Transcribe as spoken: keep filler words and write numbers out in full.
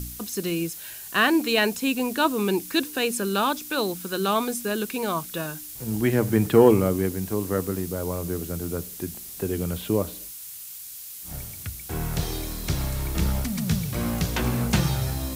subsidies, and the Antiguan government could face a large bill for the llamas they're looking after. And we have been told, uh, we have been told verbally by one of the representatives that, that they're going to sue us.